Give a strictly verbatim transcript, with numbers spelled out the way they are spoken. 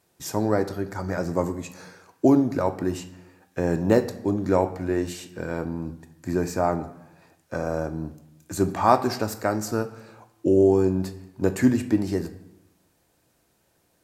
Die Songwriterin kam her, also war wirklich unglaublich äh, nett, unglaublich, ähm, wie soll ich sagen, ähm, sympathisch das Ganze. Und natürlich bin ich jetzt